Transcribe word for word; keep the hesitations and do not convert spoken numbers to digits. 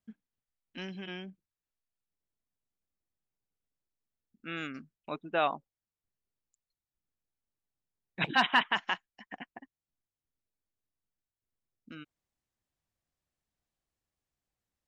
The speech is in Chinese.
嗯哼，嗯，我知道。嗯